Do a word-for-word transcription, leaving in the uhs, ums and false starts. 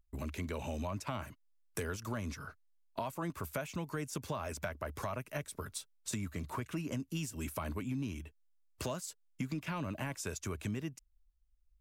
everyone can go home on time. There's Grainger, offering professional-grade supplies backed by product experts so you can quickly and easily find what you need. Plus, you can count on access to a committed